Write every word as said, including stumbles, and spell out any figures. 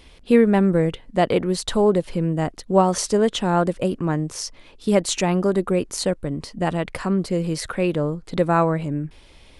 He remembered that it was told of him that, while still a child of eight months, he had strangled a great serpent that had come to his cradle to devour him.